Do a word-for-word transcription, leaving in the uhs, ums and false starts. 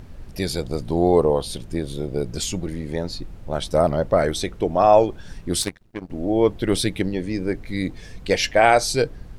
certeza da dor ou a certeza da, da sobrevivência, lá está, não é? Pá, eu sei que estou mal, eu sei que dependo do outro, eu sei que a minha vida que, que é escassa,